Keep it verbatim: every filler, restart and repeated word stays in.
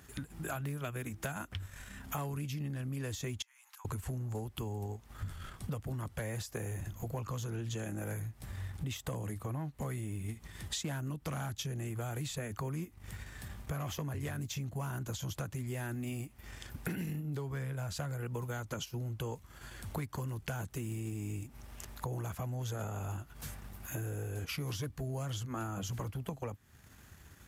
a dire la verità ha origini nel milleseicento, che fu un voto dopo una peste o qualcosa del genere di storico, no? Poi si hanno tracce nei vari secoli, però insomma gli anni cinquanta sono stati gli anni dove la saga del Borgata ha assunto quei connotati con la famosa eh, Sciorse Puars, ma soprattutto con la